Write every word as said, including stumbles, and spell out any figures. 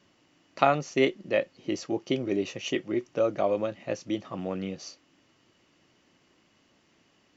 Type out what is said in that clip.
Tan said that his working relationship with the government has been harmonious